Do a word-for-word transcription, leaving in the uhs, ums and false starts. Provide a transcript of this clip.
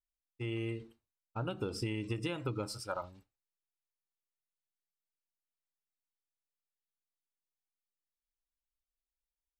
Si anu tuh si J J yang tugas sekarang.